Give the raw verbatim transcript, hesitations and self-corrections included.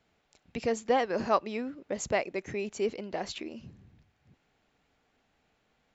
because that will help you respect the creative industry